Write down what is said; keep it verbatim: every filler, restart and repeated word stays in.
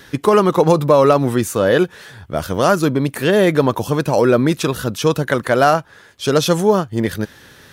מכל המקומות בעולם ובישראל, והחברה הזו היא במקרה גם הכוכבת העולמית של חדשות הכלכלה של השבוע. היא נכנסת